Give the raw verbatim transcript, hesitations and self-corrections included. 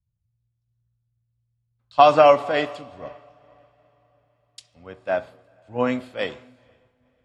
Cause our faith to grow. And with that growing faith,